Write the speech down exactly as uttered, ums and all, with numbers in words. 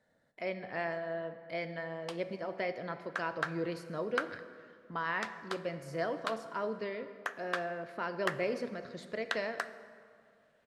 En, uh, en uh, je hebt niet altijd een advocaat of jurist nodig. Maar je bent zelf als ouder uh, vaak wel bezig met gesprekken